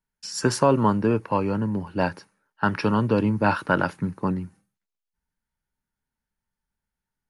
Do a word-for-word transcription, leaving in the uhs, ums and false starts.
سه سال مانده به پایان مهلت، همچنان داریم وقت تلف میکنیم.